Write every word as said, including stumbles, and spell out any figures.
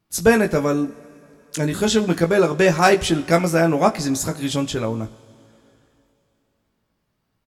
צבנת, אבל אני חושב שהוא מקבל הרבה הייפ של כמה זה היה נורא, כי זה משחק ראשון של העונה.